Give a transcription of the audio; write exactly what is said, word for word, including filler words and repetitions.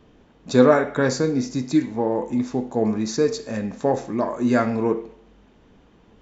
Gerald Crescent, Institute For Infocomm Research, and Fourth Lok Yang Road.